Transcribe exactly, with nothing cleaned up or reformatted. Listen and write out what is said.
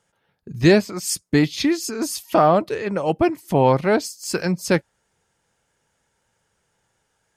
This species is found in open forests and secluded